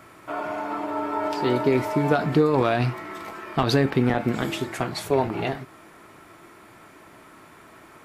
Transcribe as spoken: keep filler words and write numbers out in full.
So you go through that doorway. I was hoping I hadn't actually transformed yet.